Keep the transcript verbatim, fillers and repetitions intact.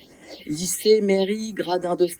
lycée, mairie, gradin de